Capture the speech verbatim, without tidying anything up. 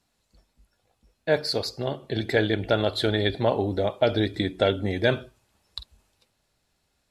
Hekk sostna l-kelliem tan-Nazzjonijiet Magħquda għad-Drittijiet tal-Bniedem.